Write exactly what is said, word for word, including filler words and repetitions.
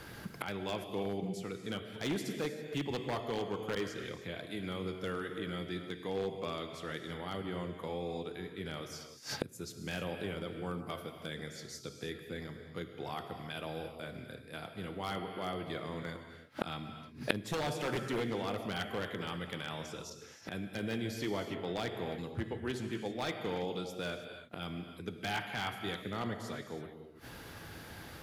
I love gold and sort of, you know, I used to think people that bought gold were crazy, okay, you know, that they're, you know, the, the gold bugs, right, you know, why would you own gold, you know, it's, it's this metal, you know, that Warren Buffett thing, it's just a big thing, a big block of metal, and, uh, you know, why, why would you own it? Um, until I started doing a lot of macroeconomic analysis, and, and then you see why people like gold, and the people, reason people like gold is that um, the back half of the economic cycle,